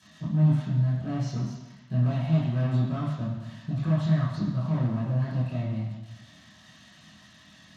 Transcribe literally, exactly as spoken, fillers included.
not moved from their places. Then my head rose above them and got out at the hole where the ladder came in.